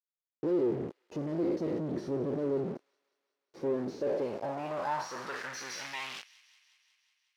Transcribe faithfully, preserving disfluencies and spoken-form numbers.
Really, genetic techniques were developed for inspecting amino acid differences in mango.